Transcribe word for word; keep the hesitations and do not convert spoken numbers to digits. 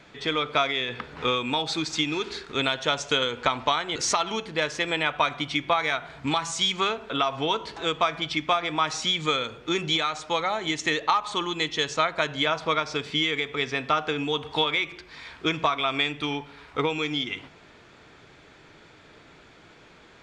celor care uh, m-au susținut în această campanie. Salut de asemenea participarea masivă la vot, participare masivă în diaspora. Este absolut necesar ca diaspora să fie reprezentată în mod corect în Parlamentul României.